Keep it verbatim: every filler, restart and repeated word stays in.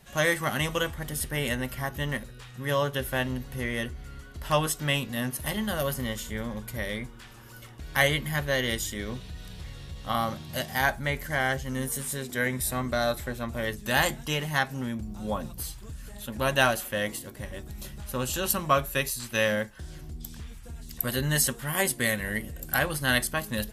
Players were unable to participate in the Captain Real Defend period post-maintenance. I didn't know that was an issue. Okay. I didn't have that issue. Um, the app may crash in instances during some battles for some players. That did happen to me once. So I'm glad that was fixed. Okay. So it's still some bug fixes there. But then this surprise banner, I was not expecting this.